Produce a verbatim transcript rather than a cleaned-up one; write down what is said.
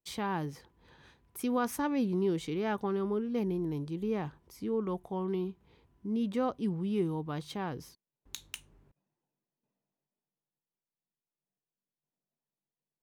Charles. Tiwa Savage ni òṣèré akọrin ọmọ orílẹ̀ ní Nàìjíríà tí ó lọ kọrin níjọ́ ìwúyè Ọba Charles.